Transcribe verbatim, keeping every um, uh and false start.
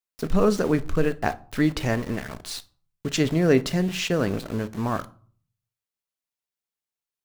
Suppose that we put it at three ten an ounce, which is nearly ten shillings under the mark.